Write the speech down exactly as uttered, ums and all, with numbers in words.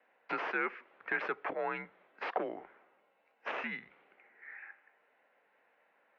The serve, there's a point score. C.